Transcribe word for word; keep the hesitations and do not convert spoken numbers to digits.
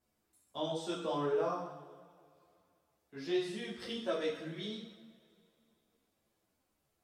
En ce temps-là, Jésus prit avec lui